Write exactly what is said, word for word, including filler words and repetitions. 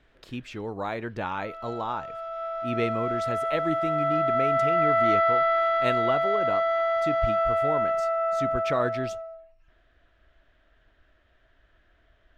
keeps your ride or die alive. eBay Motors has everything you need to maintain your vehicle and level it up to peak performance. Superchargers,